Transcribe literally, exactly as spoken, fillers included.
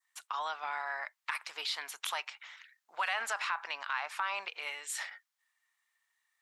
all of our activations. It's like what ends up happening, I find, is